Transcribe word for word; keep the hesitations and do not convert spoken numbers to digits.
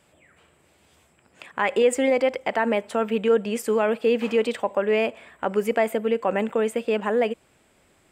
Age related এটা মেথছৰ ভিডিঅ' দিছোঁ আৰু সেই ভিডিঅ'টিত সকলোৱে বুজি পাইছে বুলি কমেণ্ট কৰিছে, সেয়ে ভাল লাগিছে।